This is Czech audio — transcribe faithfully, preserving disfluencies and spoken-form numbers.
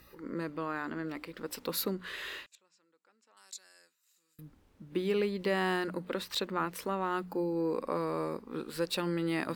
mi bylo, já nevím, nějakých dvacet osm. Šla jsem do kanceláře v bílý den, uprostřed Václaváku, začal mě